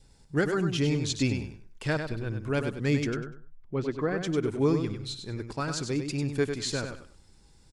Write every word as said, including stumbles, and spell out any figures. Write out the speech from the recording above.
Reverend James Dean, Captain and Brevet Major, was a graduate of Williams in the class of eighteen fifty-seven.